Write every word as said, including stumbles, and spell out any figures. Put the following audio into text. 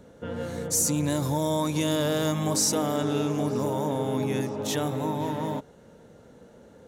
سینه های مسلمانای جهان